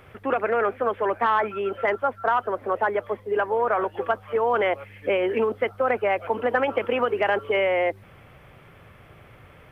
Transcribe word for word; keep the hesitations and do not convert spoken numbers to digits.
Cultura per noi non sono solo tagli in senso astratto, ma sono tagli a posti di lavoro, all'occupazione, eh, in un settore che è completamente privo di garanzie